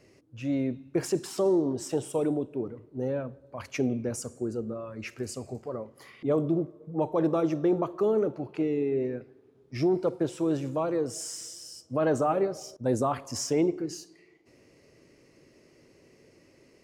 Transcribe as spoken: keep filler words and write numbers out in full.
de percepção sensório-motora, né, partindo dessa coisa da expressão corporal. E é uma qualidade bem bacana porque junta pessoas de várias, várias áreas das artes cênicas